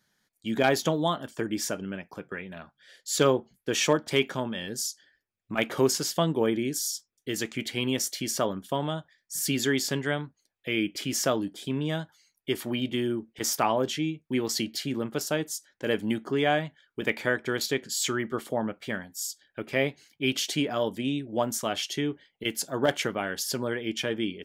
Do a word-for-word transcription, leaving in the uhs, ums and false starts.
You guys don't want a thirty-seven minute clip right now. So the short take home is mycosis fungoides is a cutaneous T-cell lymphoma, Sézary syndrome, a T-cell leukemia. If we do histology, we will see T lymphocytes that have nuclei with a characteristic cerebriform appearance. Okay, H T L V one slash two, it's a retrovirus similar to H I V.